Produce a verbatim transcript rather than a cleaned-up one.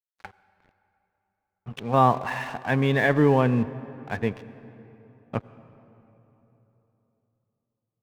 Well, I mean, everyone, I think,